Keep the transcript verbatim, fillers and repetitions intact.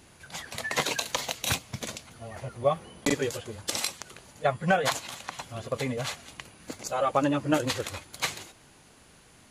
Nah, ada dua, itu ya bosku ya. Yang benar ya. Nah, seperti ini ya. Cara panen yang benar ini bosku.